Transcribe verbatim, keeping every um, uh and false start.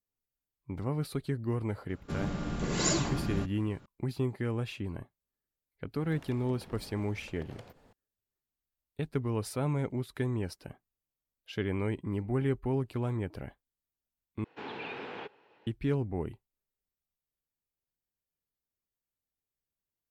Два высоких горных хребта, и посередине узенькая лощина, которая тянулась по всему ущелью. Это было самое узкое место, шириной не более полукилометра. И пел бой.